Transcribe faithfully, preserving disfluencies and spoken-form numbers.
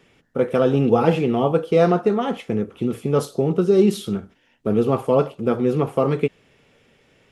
para aquela linguagem nova que é a matemática, né? Porque no fim das contas é isso, né? Da mesma forma que, da mesma forma que